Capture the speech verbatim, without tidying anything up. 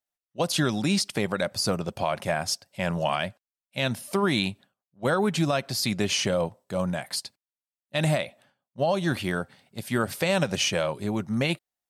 What's your least favorite episode of the podcast and why? And three, where would you like to see this show go next? And hey, while you're here, if you're a fan of the show, it would make